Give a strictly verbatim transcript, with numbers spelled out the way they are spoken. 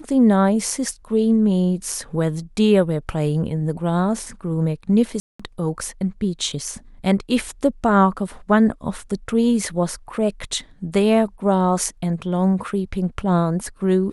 The nicest green meads where the deer were playing in the grass grew magnificent oaks and beeches, and if the bark of one of the trees was cracked, there grass and long creeping plants grew